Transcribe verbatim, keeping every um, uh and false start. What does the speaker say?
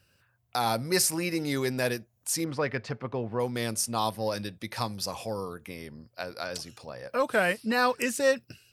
uh, misleading you in that it seems like a typical romance novel and it becomes a horror game as, as you play it. Okay. Now, is it